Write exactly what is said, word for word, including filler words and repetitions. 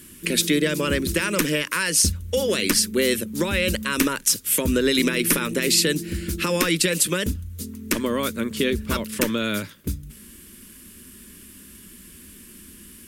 Studio. My name is Dan. I'm here as always with Ryan and Matt from the Lily May Foundation. How are you, gentlemen? I'm all right, thank you. Apart from uh,